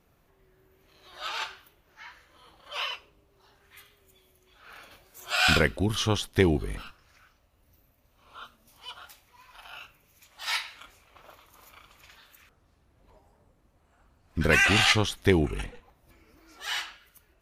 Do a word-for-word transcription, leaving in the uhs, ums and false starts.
Recursos T V. Recursos T V.